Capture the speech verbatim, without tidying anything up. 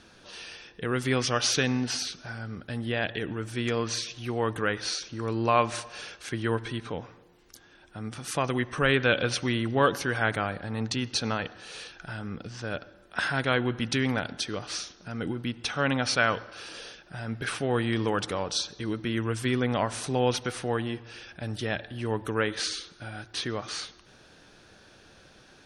It reveals our sins, um, and yet it reveals your grace, your love for your people. Um, Father, we pray that as we work through Haggai, and indeed tonight, um, that Haggai would be doing that to us. Um, it would be turning us out um, before you, Lord God. It would be revealing our flaws before you, and yet your grace uh, to us.